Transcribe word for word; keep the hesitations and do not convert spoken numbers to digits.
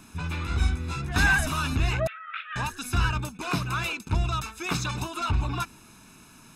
That's my neck. Off the side of a boat, I ain't pulled up fish, I pulled up with my